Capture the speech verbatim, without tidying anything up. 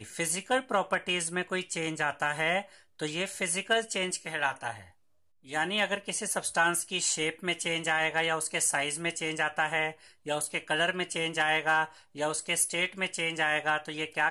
Physical properties में कोई change आता है तो ये फिजिकल चेंज कहलाता है। यानी अगर किसी सब्सटेंस की शेप में चेंज आएगा या उसके साइज में चेंज आता है या उसके कलर में चेंज आएगा या उसके स्टेट में चेंज आएगा तो ये क्या